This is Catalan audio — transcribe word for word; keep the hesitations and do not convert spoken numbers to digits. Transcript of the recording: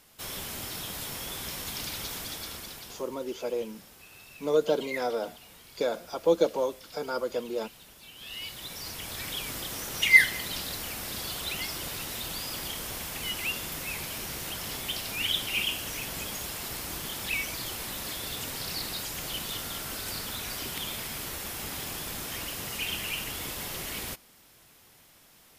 Forma diferent, no determinada, que a poc a poc anava canviant.